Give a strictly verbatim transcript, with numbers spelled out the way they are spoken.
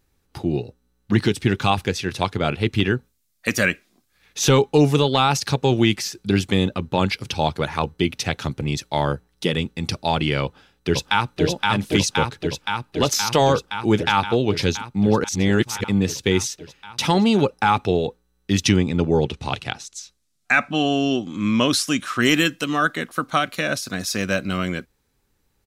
pool. Recode's Peter Kafka is here to talk about it. Hey, Peter. Hey, Teddy. So over the last couple of weeks, there's been a bunch of talk about how big tech companies are getting into audio. There's Apple, there's Apple, and Facebook. Apple, there's Apple. Let's start Apple, with Apple, Apple, which has Apple, more scenarios in this space. Tell me what Apple is doing in the world of podcasts. Apple mostly created the market for podcasts, and I say that knowing that